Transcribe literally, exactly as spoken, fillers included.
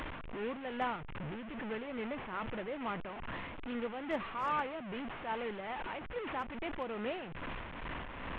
ஊர்ல எல்லாம் வீட்டுக்கு வெளியே நின்று சாப்பிடவே மாட்டோம். இங்க வந்து ஹாயா பீச் சாலையில ஐஸ்கிரீம் சாப்பிட்டே போறோமே.